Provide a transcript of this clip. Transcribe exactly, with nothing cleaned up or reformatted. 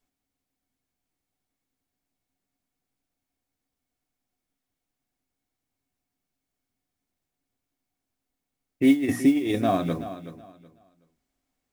Sí, sí, no, lo,